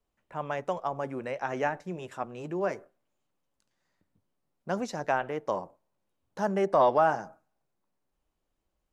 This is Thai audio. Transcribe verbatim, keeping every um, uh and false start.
ทำไมต้องเอามาอยู่ในอายะที่มีคำนี้ด้วยนักวิชาการได้ตอบท่านได้ตอบว่า